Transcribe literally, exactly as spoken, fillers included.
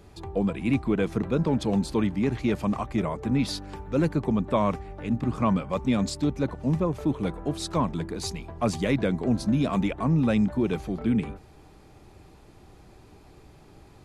Onder hierdie kode verbind ons ons tot die weergee van akkurate nuus, billike kommentaar en programme wat nie aanstootlik, onwelvoeglik of skadelik is nie. As jy dink ons nie aan die aanlyn kode voldoen nie,